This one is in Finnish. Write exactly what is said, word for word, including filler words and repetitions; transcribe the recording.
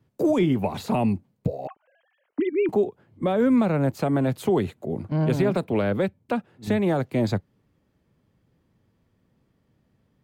kuiva samppoo. Kun mä ymmärrän, että sä menet suihkuun mm. ja sieltä tulee vettä, sen jälkeen sä